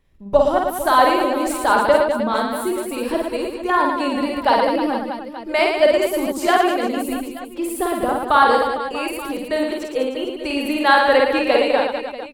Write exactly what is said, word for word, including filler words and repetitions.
ਬਹੁਤ ਸਾਰੇ ਨਵੇਂ ਸਟਾਰਟਅਪ ਮਾਨਸਿਕ ਸਿਹਤ 'ਤੇ ਧਿਆਨ ਕੇਂਦਰਿਤ ਕਰ ਰਹੇ ਹਨ! ਮੈਂ ਕਦੇ ਸੋਚਿਆ ਵੀ ਨਹੀਂ ਸੀ ਕਿ ਸਾਡਾ ਭਾਰਤ ਇਸ ਖੇਤਰ ਵਿੱਚ ਇੰਨੀ ਤੇਜ਼ੀ ਨਾਲ ਤਰੱਕੀ ਕਰੇਗਾ।